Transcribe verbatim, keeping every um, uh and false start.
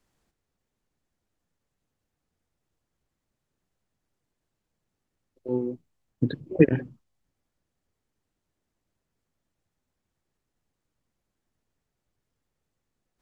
Oh, itu ya.